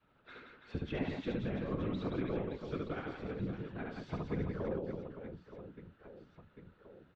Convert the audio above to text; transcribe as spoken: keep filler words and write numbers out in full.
suggestion from somebody else about him as something called